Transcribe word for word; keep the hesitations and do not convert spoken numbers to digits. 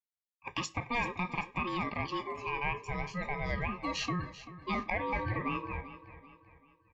Aquesta planta tractaria els residus generats a la zona de la vall del Xúquer i el carrer del Proventre.